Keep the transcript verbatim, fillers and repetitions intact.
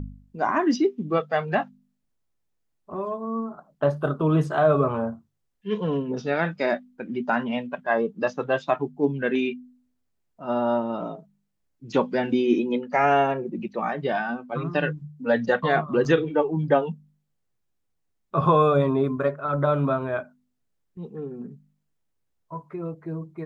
Nggak ada sih buat Pemda. Oh, tes tertulis aja bang ya. Mm-mm, maksudnya kan kayak ter- ditanyain terkait dasar-dasar hukum dari eh, job yang diinginkan gitu-gitu aja. Paling ntar Hmm. belajarnya belajar Oh, undang-undang. oh ini breakout down bang ya. Mm-mm. Oke oke oke.